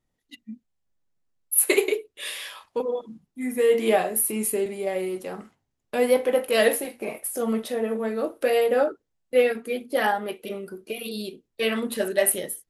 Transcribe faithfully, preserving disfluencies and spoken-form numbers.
Sí, oh, sí sería, sí sería ella. Oye, pero te voy a decir que estuvo muy chévere el juego, pero creo que ya me tengo que ir. Pero muchas gracias.